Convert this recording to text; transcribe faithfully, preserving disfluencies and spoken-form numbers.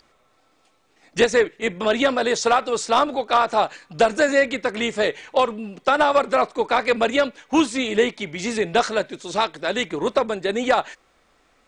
जैसे मरियम अलैहिस्सलाम को कहा था दर्जे की तकलीफ है, और तनावर दरख्त को कहा कि मरियम हुज़ी इलैकी बिजिज़्ज़ि नख़लति तुसाक़ित अलैकी रुतबन जनिय्या,